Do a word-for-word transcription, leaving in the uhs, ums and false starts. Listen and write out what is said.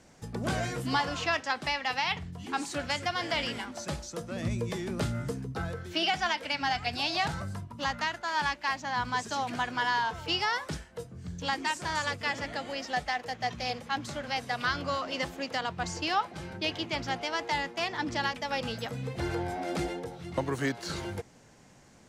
Maduixots al pebre verd amb sorbet de mandarina. Figues a la crema de canyella. La tarta de la casa de mató amb marmelada de figa. La tarta de la casa que avui és la tarta tatent amb sorbet de mango i de fruita a la passió. I aquí tens la teva tatent amb gelat de vainilla. Bon profit.